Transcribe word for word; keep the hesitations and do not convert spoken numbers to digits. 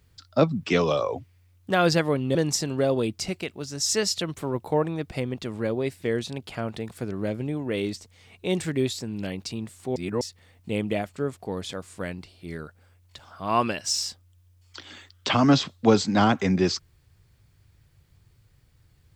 of Gillow. Now, as everyone knows, Edmondson Railway Ticket was a system for recording the payment of railway fares and accounting for the revenue raised, introduced in the nineteen forties, named after, of course, our friend here, Thomas. Thomas was not in this